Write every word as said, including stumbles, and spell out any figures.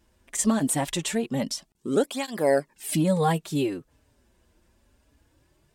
Six months after treatment. Look younger, feel like you.